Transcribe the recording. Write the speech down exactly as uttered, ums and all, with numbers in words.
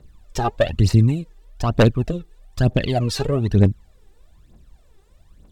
capek di sini, capek itu tuh capek yang seru gitu kan.